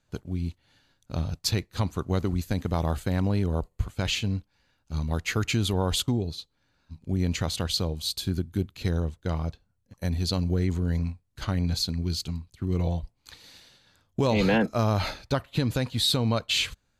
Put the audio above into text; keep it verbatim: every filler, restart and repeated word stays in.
that we uh, take comfort, whether we think about our family or our profession, um, our churches or our schools. We entrust ourselves to the good care of God and his unwavering kindness and wisdom through it all. Well, uh, Doctor Kim, thank you so much